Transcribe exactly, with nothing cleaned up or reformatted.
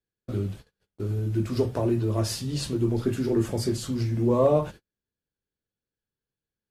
de, de, de toujours parler de racisme, de montrer toujours le français de souche du doigt.